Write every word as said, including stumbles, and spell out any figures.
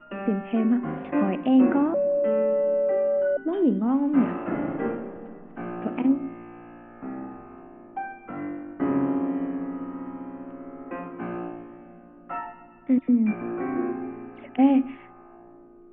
Tìm thêm á, Hội An có món gì ngon không nhỉ? Đồ ăn. Ừ. Ê,